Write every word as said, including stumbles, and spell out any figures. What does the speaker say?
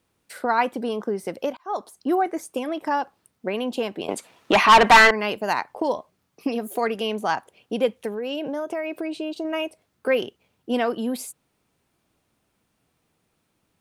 Try to be inclusive. It helps. You are the Stanley Cup reigning champions. You had a banner night for that. Cool. You have forty games left. You did three military appreciation nights. Great. You know, you